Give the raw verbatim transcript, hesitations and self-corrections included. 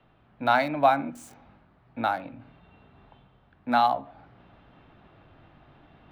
nine ones, nine. Now